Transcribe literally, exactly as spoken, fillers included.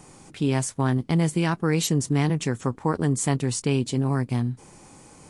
P S one and as the operations manager for Portland Center Stage in Oregon.